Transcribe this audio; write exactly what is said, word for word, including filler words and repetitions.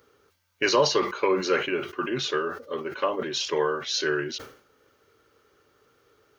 He is also co-executive producer of the Comedy Store series.